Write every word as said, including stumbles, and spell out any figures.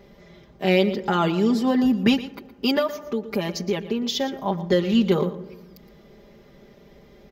and are usually big enough to catch the attention of the reader.